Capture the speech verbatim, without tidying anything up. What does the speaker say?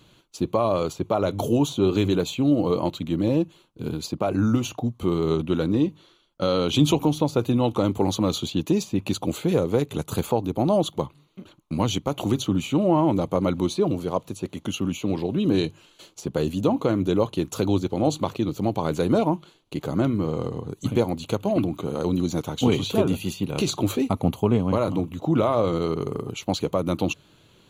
C'est pas, c'est pas la grosse révélation euh, entre guillemets. Euh, c'est pas le scoop euh, de l'année. Euh, j'ai une circonstance atténuante quand même pour l'ensemble de la société. C'est qu'est-ce qu'on fait avec la très forte dépendance, quoi. Moi, j'ai pas trouvé de solution. Hein. On a pas mal bossé. On verra peut-être s'il y a quelques solutions aujourd'hui, mais c'est pas évident quand même dès lors qu'il y a une très grosse dépendance marquée notamment par Alzheimer, hein, qui est quand même euh, hyper oui. handicapant. Donc euh, au niveau des interactions oui, sociales, très difficile. À, qu'est-ce qu'on fait à contrôler. Oui. Voilà. Donc du coup là, euh, je pense qu'il n'y a pas d'intention.